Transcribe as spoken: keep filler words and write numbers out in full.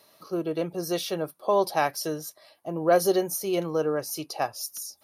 included imposition of poll taxes and residency and literacy tests.